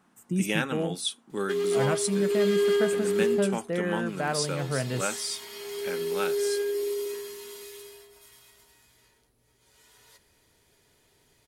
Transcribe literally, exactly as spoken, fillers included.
These the animals were exhausted, are not seeing their families for Christmas and the men talked they're among battling a horrendous less and less.